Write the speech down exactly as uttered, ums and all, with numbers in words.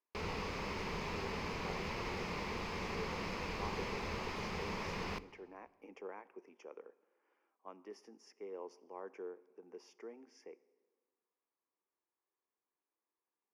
Interna- interact with each other on distant scales larger than the string sig-